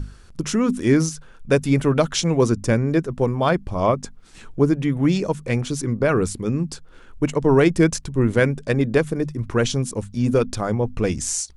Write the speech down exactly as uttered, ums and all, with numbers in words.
The truth is that the introduction was attended upon my part with a degree of anxious embarrassment, which operated to prevent any definite impressions of either time or place.